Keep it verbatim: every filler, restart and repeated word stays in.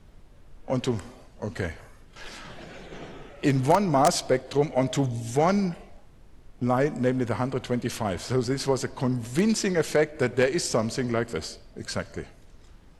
onto, okay, in one mass spectrum onto one line, namely the one hundred twenty-five. So this was a convincing effect that there is something like this, exactly.